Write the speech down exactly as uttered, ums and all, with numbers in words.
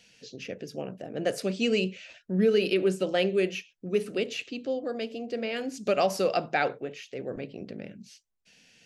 relationship is one of them. And that Swahili really, it was the language with which people were making demands, but also about which they were making demands.